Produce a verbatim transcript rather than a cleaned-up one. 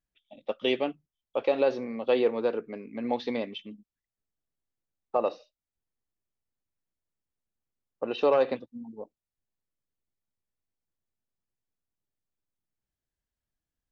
يعني تقريبا. فكان لازم يغير مدرب من من موسمين، مش من خلص. ولا شو رايك انت في الموضوع؟